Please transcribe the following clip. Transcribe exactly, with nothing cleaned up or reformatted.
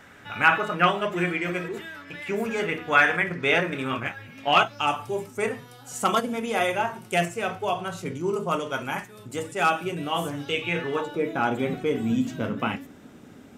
मैं आपको समझाऊंगा पूरे वीडियो के थ्रू कि क्यों ये रिक्वायरमेंट बेयर मिनिमम है, और आपको फिर समझ में भी आएगा कि कैसे आपको अपना शेड्यूल फॉलो करना है जिससे आप ये नौ घंटे के रोज के टारगेट पे रीच कर पाएं।